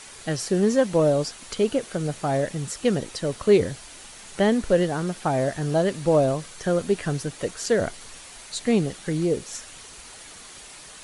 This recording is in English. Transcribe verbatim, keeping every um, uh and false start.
As soon as it boils, take it from the fire and skim it till clear. Then put it on the fire and let it boil till it becomes a thick syrup. Strain it for use.